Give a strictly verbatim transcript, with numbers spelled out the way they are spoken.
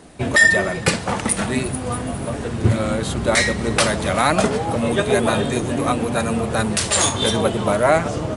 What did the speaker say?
jalan. Jadi eh, sudah ada pelebaran jalan, kemudian nanti untuk angkutan-angkutan dari Batubara